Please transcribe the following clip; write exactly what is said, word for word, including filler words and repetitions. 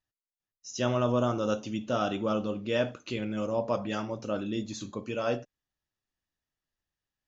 Stiamo lavorando ad attività riguardo al gap che in Europa abbiamo tra le leggi sul copyright